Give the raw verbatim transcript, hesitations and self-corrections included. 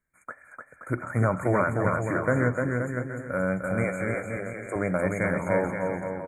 很想偷懒偷懒，但是但是嗯，肯定也是作为男生，然后